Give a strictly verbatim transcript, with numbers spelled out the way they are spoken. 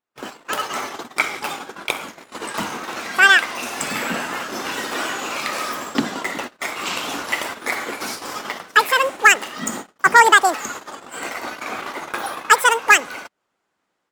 I'll call you back in.